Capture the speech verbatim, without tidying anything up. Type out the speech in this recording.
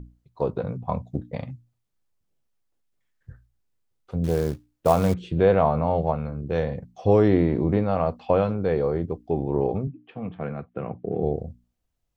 있거든, 방콕에. 근데 나는 기대를 안 하고 갔는데 거의 우리나라 더현대 여의도급으로 엄청 잘 해놨더라고.